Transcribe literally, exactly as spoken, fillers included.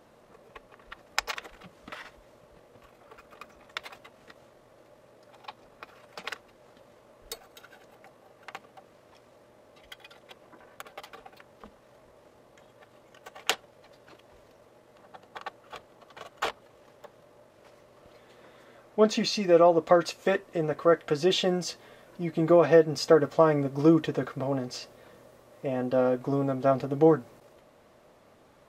Once you see that all the parts fit in the correct positions, you can go ahead and start applying the glue to the components and uh, gluing them down to the board.